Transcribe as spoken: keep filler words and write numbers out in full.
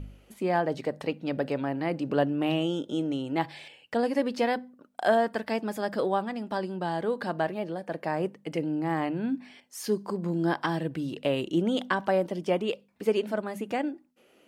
dan juga triknya bagaimana di bulan Mei ini. Nah, kalau kita bicara uh, terkait masalah keuangan, yang paling baru kabarnya adalah terkait dengan suku bunga R B A. Ini apa yang terjadi? Bisa diinformasikan?